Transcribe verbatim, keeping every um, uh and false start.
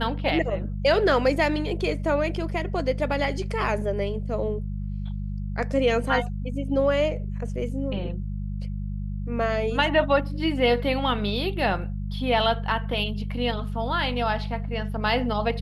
não quer, não, né? Eu não, mas a minha questão é que eu quero poder trabalhar de casa, né? Então, a criança mas, às vezes não é... Às vezes não é. Mas... mas eu vou te dizer, eu tenho uma amiga que ela atende criança online. Eu acho que a criança mais nova é